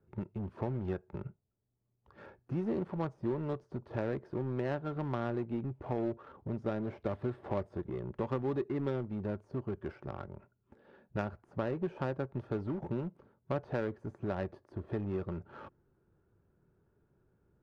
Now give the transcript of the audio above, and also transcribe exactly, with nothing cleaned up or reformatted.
informierten. Diese Information nutzte Terex, um mehrere Male gegen Poe und seine Staffel vorzugehen, doch er wurde immer wieder zurückgeschlagen. Nach zwei gescheiterten Versuchen war Terex es leid zu verlieren